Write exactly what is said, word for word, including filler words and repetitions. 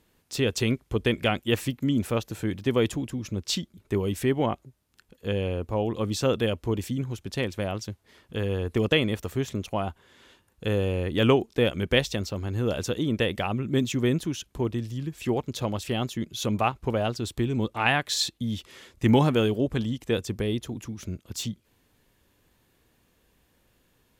til at tænke på den gang, jeg fik min første fødte. Det var i to tusind og ti. Det var i februar, øh, Paul, og vi sad der på det fine hospitalsværelse. Øh, det var dagen efter fødslen, tror jeg. Øh, jeg lå der med Bastian, som han hedder, altså en dag gammel, mens Juventus på det lille fjorten-tommers fjernsyn, som var på værelset, spillede mod Ajax i, det må have været Europa League der tilbage i to tusind og ti.